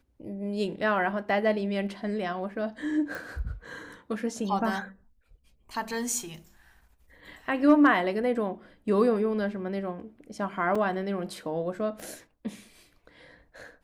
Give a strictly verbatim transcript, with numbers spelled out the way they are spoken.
饮料，然后待在里面乘凉。我说我说行吧。好的，他真行。还给我买了个那种游泳用的什么那种小孩玩的那种球，我说